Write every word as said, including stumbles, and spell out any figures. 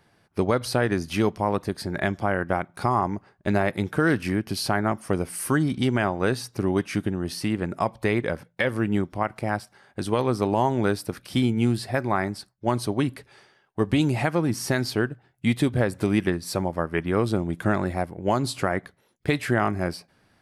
The website is geopolitics and empire dot com, and I encourage you to sign up for the free email list through which you can receive an update of every new podcast, as well as a long list of key news headlines once a week. We're being heavily censored. YouTube has deleted some of our videos, and we currently have one strike. Patreon has